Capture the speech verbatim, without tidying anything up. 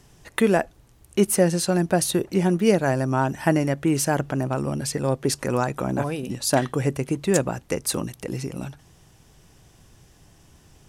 Kyllä itse asiassa olen päässyt ihan vierailemaan hänen ja Pii Sarpanevan luona silloin opiskeluaikoina, jossain kun he teki työvaatteet, suunnitteli silloin.